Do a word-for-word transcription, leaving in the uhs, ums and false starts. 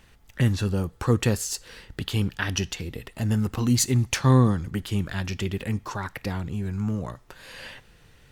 And so the protests became agitated, and then the police in turn became agitated and cracked down even more.